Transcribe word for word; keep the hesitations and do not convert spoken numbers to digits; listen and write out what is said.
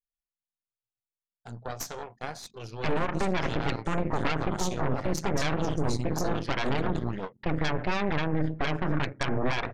En qualsevol cas, l'usuari disposarà d'informació a les seccions oficials de l'Ajuntament que franquean grandes plazas rectangulares,